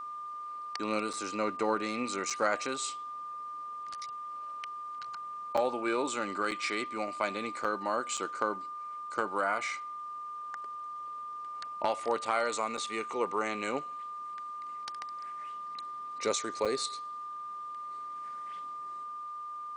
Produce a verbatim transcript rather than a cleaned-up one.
You'll notice there's no door dings or scratches. All the wheels are in great shape. You won't find any curb marks or curb, curb rash. All four tires on this vehicle are brand new, just replaced.